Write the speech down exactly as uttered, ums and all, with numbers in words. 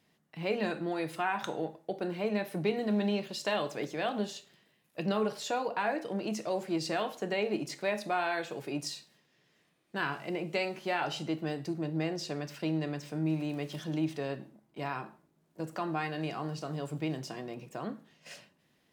hele mooie vragen op, op een hele verbindende manier gesteld, weet je wel. Dus het nodigt zo uit om iets over jezelf te delen, iets kwetsbaars of iets... Nou, en ik denk, ja, als je dit met, doet met mensen, met vrienden, met familie, met je geliefde... ja, dat kan bijna niet anders dan heel verbindend zijn, denk ik dan.